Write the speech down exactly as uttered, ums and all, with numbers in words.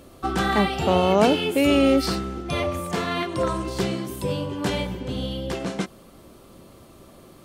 Apple fish.